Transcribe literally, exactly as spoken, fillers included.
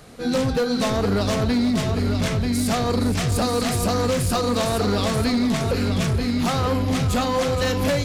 لو دلدار علی سر سر سر سرور علی هم جان